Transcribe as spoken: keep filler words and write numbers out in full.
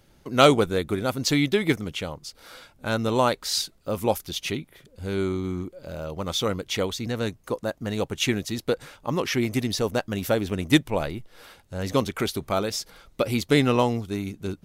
know whether they're good enough until you do give them a chance. And the likes of Loftus-Cheek, who, uh, when I saw him at Chelsea, never got that many opportunities, but I'm not sure he did himself that many favours when he did play. Uh, he's gone to Crystal Palace, but he's been along the, the,